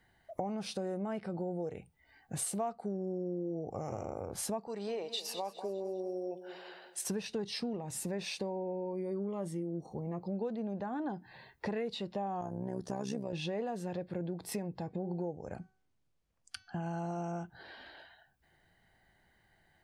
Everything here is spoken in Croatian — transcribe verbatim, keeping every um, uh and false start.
ono što je majka govori, svaku, svaku riječ, svaku, sve što je čula, sve što joj ulazi u uho. I nakon godinu dana kreće ta neutaživa želja za reprodukcijom takvog govora.